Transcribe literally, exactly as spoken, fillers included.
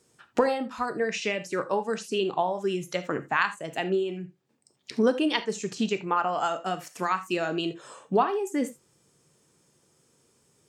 brand partnerships, you're overseeing all of these different facets. I mean, looking at the strategic model of, of Thrasio, I mean, why is this